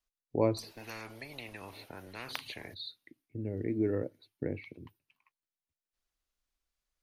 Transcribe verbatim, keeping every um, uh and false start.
What's the meaning of an asterisk in a regular expression?